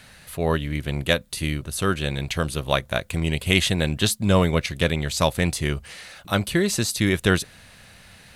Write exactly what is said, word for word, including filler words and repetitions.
before you even get to the surgeon in terms of like that communication and just knowing what you're getting yourself into. I'm curious as to if there's